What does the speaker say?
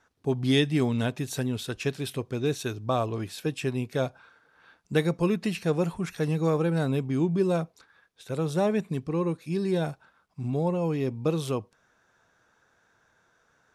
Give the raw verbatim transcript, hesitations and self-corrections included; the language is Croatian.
pobijedio u natjecanju sa četiristo pedeset Baalovih svećenika, da ga politička vrhuška njegova vremena ne bi ubila, starozavjetni prorok Ilija morao je brzo